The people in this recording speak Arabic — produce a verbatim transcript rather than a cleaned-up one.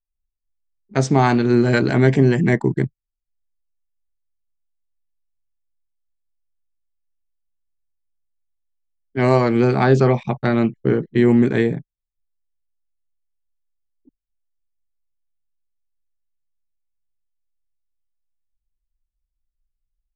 أسمع عن ال الأماكن اللي هناك وكده. آه، ل عايز أروحها فعلًا في في يوم من الأيام.